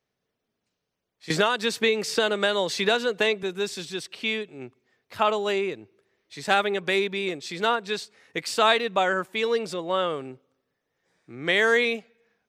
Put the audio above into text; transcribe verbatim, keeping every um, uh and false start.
She's not just being sentimental. She doesn't think that this is just cute and cuddly and she's having a baby, and she's not just excited by her feelings alone. Mary